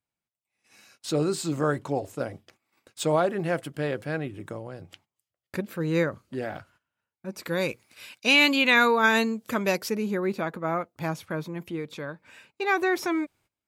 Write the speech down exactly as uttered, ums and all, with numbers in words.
So this is a very cool thing. So I didn't have to pay a penny to go in. Good for you. Yeah. That's great. And, you know, on Comeback City, here we talk about past, present, and future. You know, there's some